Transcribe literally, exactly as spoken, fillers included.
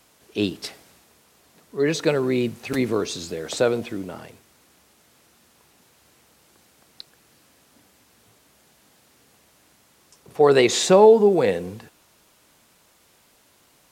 eight. We're just going to read three verses there, seven through nine. For they sow the wind